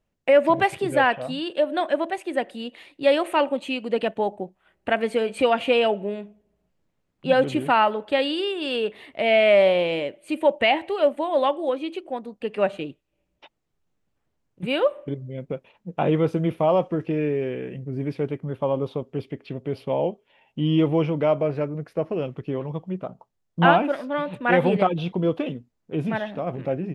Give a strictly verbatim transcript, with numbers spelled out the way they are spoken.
Eu vou Se você quiser pesquisar achar. aqui. Eu não, eu vou pesquisar aqui e aí eu falo contigo daqui a pouco pra ver se eu, se eu achei algum. E aí eu te Beleza. falo que aí, é, se for perto, eu vou logo hoje e te conto o que que eu achei. Viu? Experimenta. Aí você me fala, porque inclusive você vai ter que me falar da sua perspectiva pessoal e eu vou julgar baseado no que você está falando, porque eu nunca comi taco. Ah, pr- Mas pronto, é, maravilha. vontade de comer eu tenho. Existe, Mara- tá? A vontade existe.